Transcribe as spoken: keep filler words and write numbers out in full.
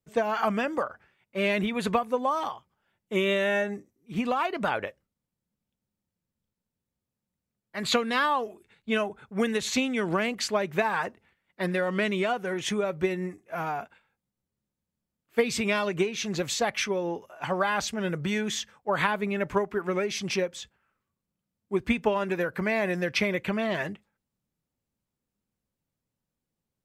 uh, a member, and he was above the law, and he lied about it. And so now, you know, when the senior ranks like that, and there are many others who have been uh, facing allegations of sexual harassment and abuse or having inappropriate relationships with people under their command and their chain of command,